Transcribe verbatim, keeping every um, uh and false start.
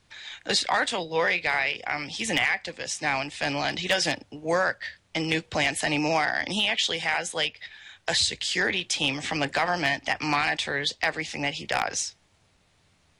This Arto Luori guy, um, he's an activist now in Finland. He doesn't work in nuke plants anymore, and he actually has like a security team from the government that monitors everything that he does.